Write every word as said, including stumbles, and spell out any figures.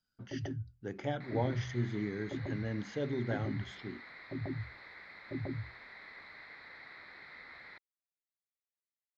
The cat washed his ears and then settled down to sleep.